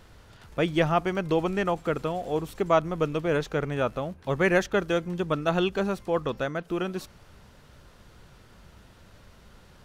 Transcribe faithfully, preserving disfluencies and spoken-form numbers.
भाई यहाँ पे मैं दो बंदे नॉक करता हूँ और उसके बाद मैं बंदों पे रश करने जाता हूँ। और भाई रश करते वक्त मुझे बंदा हल्का सा स्पॉट होता है, मैं तुरंत